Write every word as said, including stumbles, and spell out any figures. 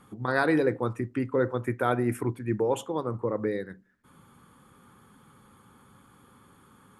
Magari delle quanti- piccole quantità di frutti di bosco vanno ancora bene.